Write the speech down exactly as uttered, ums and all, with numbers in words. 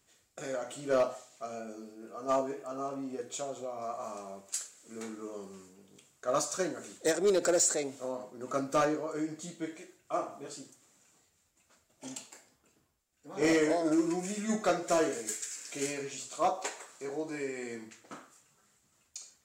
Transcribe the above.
Eh, Akira euh, anavi anavi charge a le, le Calastreng aqui. Hermine Calastreng. Oh, une cantaire, un type ah merci. E oh. Le milieu cantaire che è registrato ero de